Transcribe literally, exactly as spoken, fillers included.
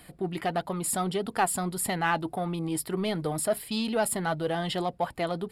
Pública da Comissão de Educação do Senado com o ministro Mendonça Filho, a senadora Ângela Portela do